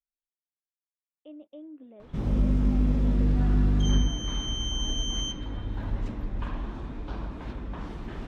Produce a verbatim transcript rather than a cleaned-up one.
In English,